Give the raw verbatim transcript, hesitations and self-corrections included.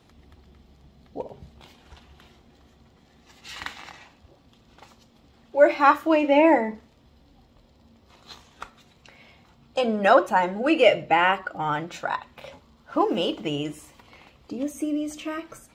Whoa. We're halfway there. In no time, we get back on track. Who made these? Do you see these tracks?